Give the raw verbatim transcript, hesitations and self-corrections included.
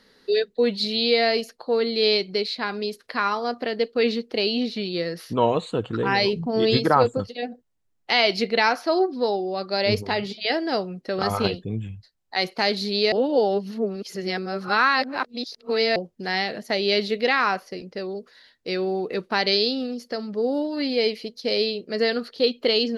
Eu podia escolher deixar a minha escala para depois de três dias. Nossa, que legal. Aí, com E de isso, eu graça. podia. É, de graça o voo, agora a Uhum. estadia não. Então, Ah, assim, entendi. a estadia, o ovo, uma vaga, a biscoia, né? Saía de graça. Então, eu, eu parei em Istambul e aí fiquei. Mas aí eu não fiquei três